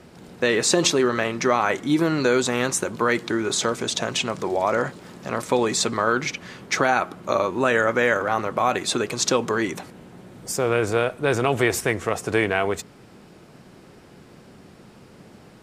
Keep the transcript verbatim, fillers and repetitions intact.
They essentially remain dry. Even those ants that break through the surface tension of the water and are fully submerged trap a layer of air around their body so they can still breathe. So there's a there's an obvious thing for us to do now, which